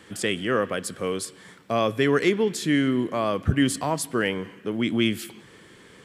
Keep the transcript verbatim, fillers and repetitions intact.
say Europe, I'd suppose, uh, they were able to uh, produce offspring. We, we've